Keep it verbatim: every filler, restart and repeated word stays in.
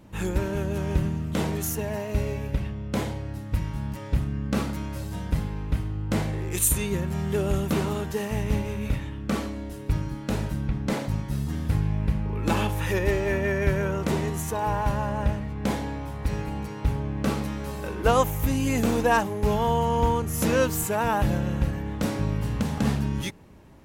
Heard you say it's the end of your day. Well, I've held inside a love for you that won't subside.